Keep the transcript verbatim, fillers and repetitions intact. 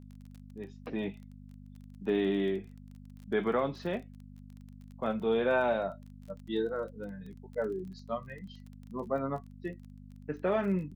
este de, de bronce, cuando era la piedra, la época del Stone Age. No, bueno, no, sí. Estaban